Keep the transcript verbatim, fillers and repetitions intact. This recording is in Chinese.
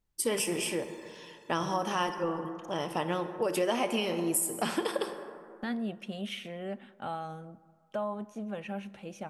确实是。然后他就，哎，反正我觉得还挺有意思的。那你平时嗯、呃都基本上是陪小